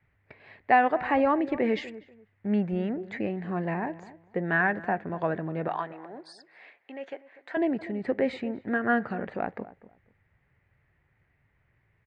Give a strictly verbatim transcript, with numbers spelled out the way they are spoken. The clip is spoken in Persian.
در واقع پیامی که بهش میدیم توی این حالت به مرد طرف مقابلمون یا به آنیموس اینه که تو نمیتونی، تو بشین، من من کار رو تو باید بکنم.